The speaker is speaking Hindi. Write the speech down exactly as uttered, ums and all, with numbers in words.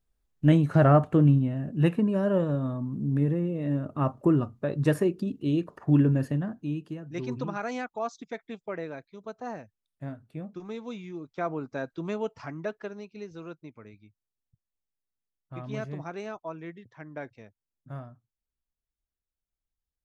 नहीं, खराब तो नहीं है, लेकिन यार अ, मेरे अ, आपको लगता है जैसे कि एक फूल में से ना एक या दो लेकिन ही। तुम्हारा यहाँ कॉस्ट इफेक्टिव पड़ेगा, क्यों पता है? हाँ, क्यों? तुम्हें वो यू, क्या बोलता है, तुम्हें वो ठंडक करने के लिए जरूरत नहीं पड़ेगी, हाँ, क्योंकि यहाँ मुझे। तुम्हारे यहाँ ऑलरेडी ठंडक है। हाँ,